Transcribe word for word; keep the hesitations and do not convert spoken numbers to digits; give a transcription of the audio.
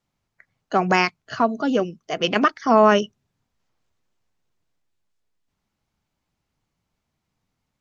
Còn bạc không có dùng tại vì nó mắc thôi.